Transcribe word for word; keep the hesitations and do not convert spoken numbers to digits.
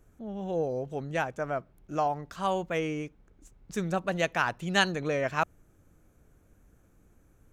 โอ้โหผมอยากจะแบบลองเข้าไปซึมซับบรรยากาศที่นั่นจังเลยครับ